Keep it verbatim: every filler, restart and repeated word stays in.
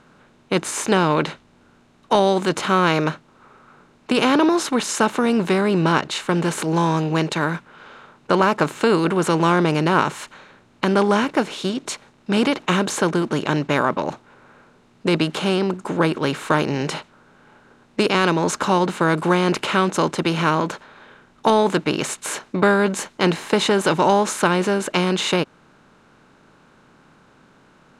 It snowed. All the time. The animals were suffering very much from this long winter. The lack of food was alarming enough, and the lack of heat made it absolutely unbearable. They became greatly frightened. The animals called for a grand council to be held. All the beasts, birds, and fishes of all sizes and shapes